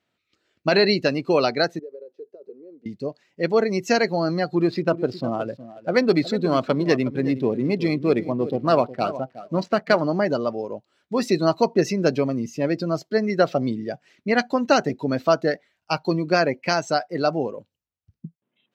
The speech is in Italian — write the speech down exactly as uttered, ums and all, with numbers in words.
Maria Rita, Nicola, grazie di aver accettato il mio invito e vorrei iniziare con una mia curiosità, curiosità personale. personale. Avendo vissuto in una famiglia di imprenditori, i miei genitori quando tornavo a casa non staccavano mai dal lavoro. Voi siete una coppia sin da giovanissimi, avete una splendida famiglia. Mi raccontate come fate a coniugare casa e lavoro?